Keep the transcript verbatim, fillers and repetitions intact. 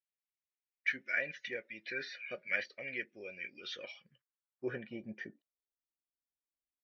Typ eins Diabetes hat meist angeborene Ursachen, wohingegen Typ